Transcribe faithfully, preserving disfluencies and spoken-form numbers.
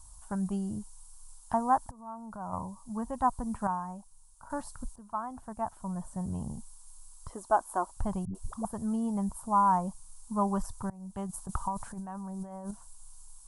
from thee. I let the wrong go, withered up and dry, cursed with divine forgetfulness in me. 'Tis but self-pity, was it mean and sly, low whispering bids the paltry memory live.